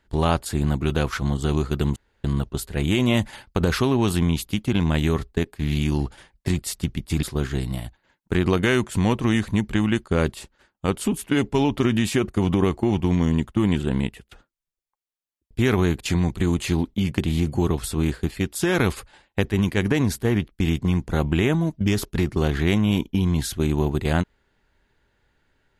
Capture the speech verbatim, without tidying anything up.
Плаци, наблюдавшему за выходом на построение, подошел его заместитель майор Теквилл, тридцати пяти лет сложения. «Предлагаю к смотру их не привлекать. Отсутствие полутора десятков дураков, думаю, никто не заметит». Первое, к чему приучил Игорь Егоров своих офицеров, это никогда не ставить перед ним проблему без предложения ими своего варианта.